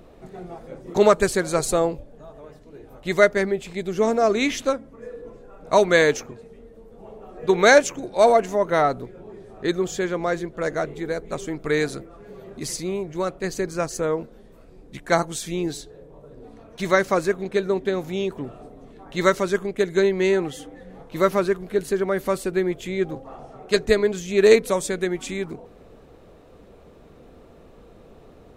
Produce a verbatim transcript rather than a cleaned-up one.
como a terceirização, que vai permitir que do jornalista ao médico, do médico ao advogado, ele não seja mais empregado direto da sua empresa, e sim de uma terceirização de cargos fins, que vai fazer com que ele não tenha um vínculo, que vai fazer com que ele ganhe menos, que vai fazer com que ele seja mais fácil de ser demitido, que ele tenha menos direitos ao ser demitido.